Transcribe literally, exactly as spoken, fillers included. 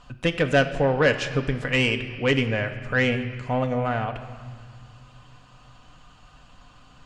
Think of that poor wretch hoping for aid, waiting there, praying, calling aloud.